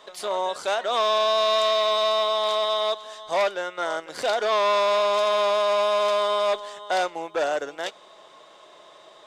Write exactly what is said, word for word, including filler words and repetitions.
تو خراب حال من خراب امو بر